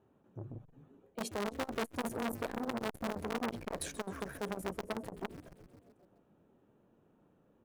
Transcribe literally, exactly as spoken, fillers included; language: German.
Ich denke, dass dies uns die angemessene Dringlichkeitsstufe für diese Debatte gibt.